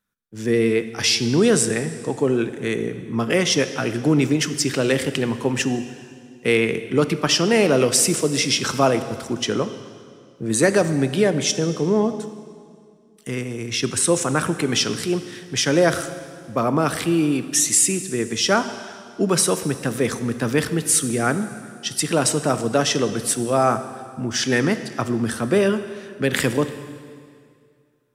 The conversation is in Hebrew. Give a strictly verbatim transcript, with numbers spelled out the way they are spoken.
והשינוי הזה, קודם כל, מראה שהארגון הבין שהוא צריך ללכת למקום שהוא לא טיפה שונה, אלא להוסיף עוד איזושהי שכבה להתפתחות שלו. וזה אגב מגיע משני מקומות, שבסוף אנחנו כמשלחים, משלח ברמה הכי בסיסית ויבשה, הוא בסוף מתווך, הוא מתווך מצוין, שצריך לעשות את העבודה שלו בצורה מושלמת, אבל הוא מחבר בין חברות